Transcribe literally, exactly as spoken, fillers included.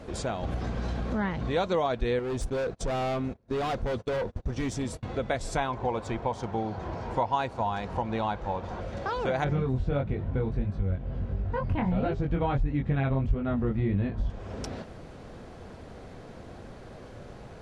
itself. Right. The other idea is that um, the iPod dock produces the best sound quality possible for hi-fi from the iPod. Oh. So it has a little circuit built into it. Okay. So that's a device that you can add onto a number of units.